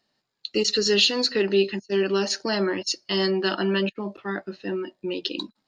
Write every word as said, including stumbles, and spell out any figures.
These positions could be considered less glamorous and the unmentionable part of film-making.